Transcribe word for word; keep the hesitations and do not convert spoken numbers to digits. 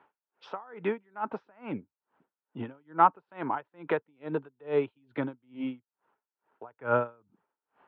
sorry, dude, you're not the same. You know, you're not the same. I think at the end of the day, he's going to be like a